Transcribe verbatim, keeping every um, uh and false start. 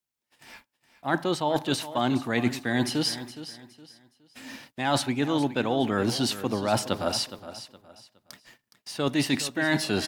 Aren't those all just fun, great experiences? Now, as we get a little bit older, this is for the rest of us. So these experiences,